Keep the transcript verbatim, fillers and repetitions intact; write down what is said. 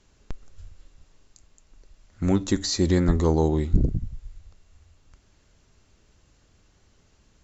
мультик сиреноголовый